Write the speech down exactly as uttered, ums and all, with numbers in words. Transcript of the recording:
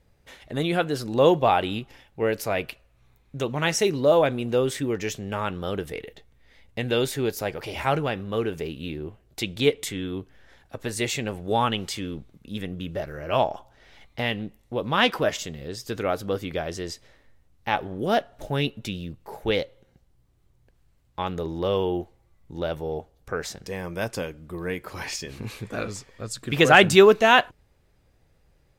And then you have this low body where it's like, the, when I say low, I mean those who are just non-motivated. And those who it's like, okay, how do I motivate you to get to a position of wanting to even be better at all? And what my question is, to throw out to both of you guys, is at what point do you quit on the low level person? Damn, that's a great question. that is, that's a good because question. I deal with that.